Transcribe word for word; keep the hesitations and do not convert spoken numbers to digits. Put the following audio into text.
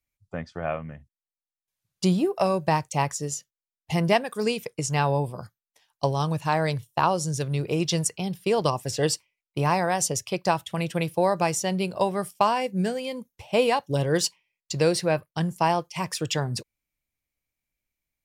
Thanks for having me. Do you owe back taxes? Pandemic relief is now over. Along with hiring thousands of new agents and field officers, the I R S has kicked off twenty twenty-four by sending over five million pay-up letters to those who have unfiled tax returns